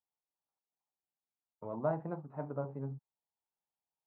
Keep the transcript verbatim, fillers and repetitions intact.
والله في ناس بتحب ده وفي ناس